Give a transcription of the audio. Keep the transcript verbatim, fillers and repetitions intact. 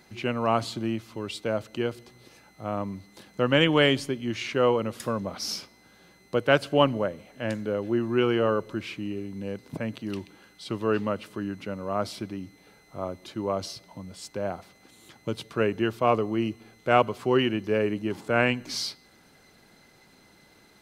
generosity for staff gift. Um, there are many ways that you show and affirm us, but that's one way, and uh, we really are appreciating it. Thank you so very much for your generosity uh, to us on the staff. Let's pray. Dear Father, we bow before you today to give thanks